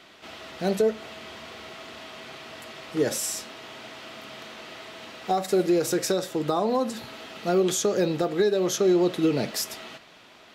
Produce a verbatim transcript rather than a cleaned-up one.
Enter. Yes. After the successful download, I will show and upgrade, I will show you what to do next.